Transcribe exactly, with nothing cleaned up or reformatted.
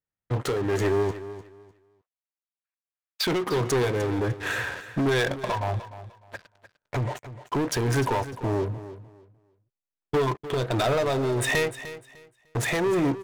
걱정이네, 지금. 죽을 거 걱정해야 되는데. 근데, 어, 그것도 재밌을 것 같고, 또, 또 약간 날아다니는 새? 새는